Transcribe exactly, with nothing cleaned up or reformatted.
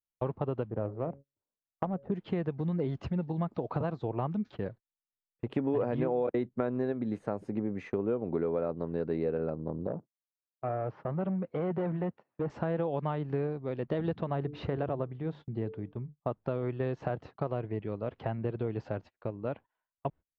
Avrupa'da da biraz var. Ama Türkiye'de bunun eğitimini bulmakta o kadar zorlandım ki. Peki bu Yani hani yıl o eğitmenlerin bir lisansı gibi bir şey oluyor mu global anlamda ya da yerel anlamda? Aa, sanırım E-Devlet vesaire onaylı, böyle devlet onaylı bir şeyler alabiliyorsun diye duydum. Hatta öyle sertifikalar veriyorlar. Kendileri de öyle sertifikalılar.